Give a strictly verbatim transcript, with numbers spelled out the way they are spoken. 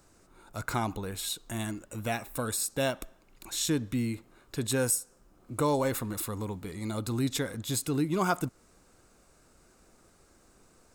accomplish. And that first step should be to just go away from it for a little bit, you know, delete your, just delete. You don't have to